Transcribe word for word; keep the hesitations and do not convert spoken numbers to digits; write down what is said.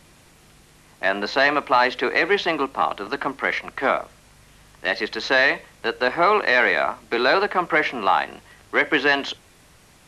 And the same applies to every single part of the compression curve. That is to say that the whole area below the compression line represents